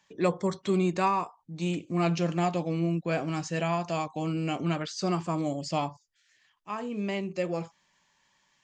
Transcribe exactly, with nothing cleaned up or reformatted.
l'opportunità di una giornata o comunque una serata con una persona famosa, hai in mente qual